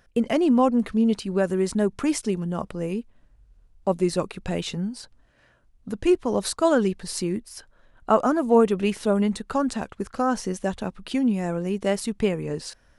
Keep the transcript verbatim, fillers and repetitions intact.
In any modern community where there is no priestly monopoly of these occupations, the people of scholarly pursuits are unavoidably thrown into contact with classes that are pecuniarily their superiors.